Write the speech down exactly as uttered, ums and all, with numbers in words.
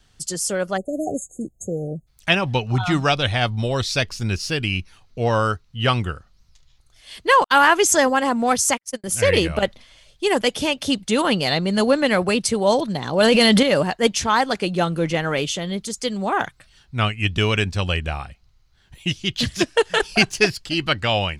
It's just sort of like, oh, that was cute too. I know, but would um, you rather have more Sex in the City or younger? No, obviously I want to have more Sex in the City, you but you know, they can't keep doing it. I mean, the women are way too old now. What are they going to do? They tried like a younger generation. It just didn't work. No, you do it until they die. you, just, you just keep it going.